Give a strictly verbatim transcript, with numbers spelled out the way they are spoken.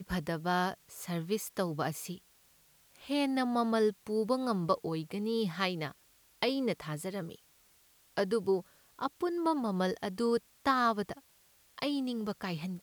ꯇꯉꯥꯏꯐꯗꯕ ꯁꯔꯕꯤꯁ ꯇꯧꯕ ꯑꯁꯤ ꯍꯦꯟꯅ ꯃꯃꯜ ꯄꯨꯕ ꯉꯝꯕ ꯑꯣꯏꯒꯅꯤ ꯍꯥꯏꯅ ꯑꯩꯅ ꯊꯥꯖꯔꯝꯃꯤ, ꯑꯗꯨꯕꯨ ꯑꯄꯨꯟꯕ ꯃꯃꯜ ꯑꯗꯨ ꯇꯥꯕꯗ ꯑꯩ ꯅꯤꯡꯕ ꯀꯥꯏꯍꯟꯈꯤ꯫